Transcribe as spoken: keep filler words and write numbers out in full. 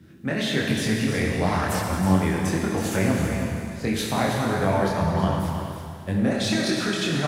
Medishare can save you a lot of money. The typical family saves five hundred dollars a month. And Medishare is a Christian health